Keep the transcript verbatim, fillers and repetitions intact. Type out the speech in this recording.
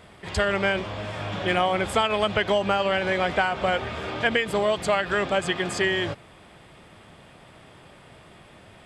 Tournament, you know, and it's not an Olympic gold medal or anything like that, but it means the world to our group, as you can see.